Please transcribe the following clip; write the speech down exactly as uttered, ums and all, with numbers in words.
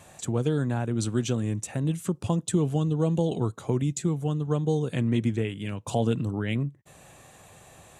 to whether or not it was originally intended for Punk to have won the Rumble or Cody to have won the Rumble, and maybe they, you know, called it in the ring.